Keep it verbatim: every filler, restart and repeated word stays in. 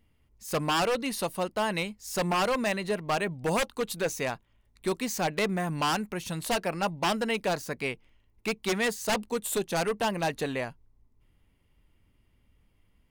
ਸਮਾਰੋਹ ਦੀ ਸਫ਼ਲਤਾ ਨੇ ਸਮਾਰੋਹ ਮੈਨੇਜਰ ਬਾਰੇ ਬਹੁਤ ਕੁੱਝ ਦੱਸਿਆ ਕਿਉਂਕਿ ਸਾਡੇ ਮਹਿਮਾਨ ਪ੍ਰਸ਼ੰਸਾ ਕਰਨਾ ਬੰਦ ਨਹੀਂ ਕਰ ਸਕੇ ਕਿ ਕਿਵੇਂ ਸਭ ਕੁੱਝ ਸੁਚਾਰੂ ਢੰਗ ਨਾਲ ਚੱਲਿਆ।